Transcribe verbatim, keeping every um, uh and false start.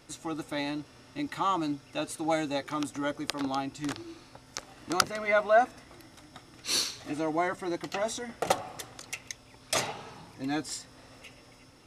for the fan, and common, that's the wire that comes directly from line two. The only thing we have left is our wire for the compressor, and that's